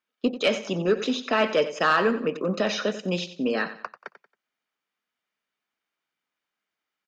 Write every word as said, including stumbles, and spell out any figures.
gibt es die Möglichkeit der Zahlung mit Unterschrift nicht mehr.